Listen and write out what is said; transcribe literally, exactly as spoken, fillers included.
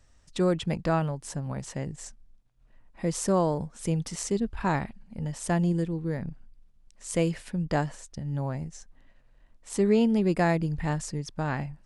George MacDonald somewhere says, her soul seemed to sit apart in a sunny little room, safe from dust and noise, serenely regarding passers-by,